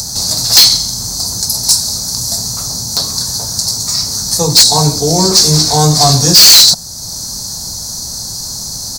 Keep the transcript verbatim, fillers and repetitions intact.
Folks, on board in, on on this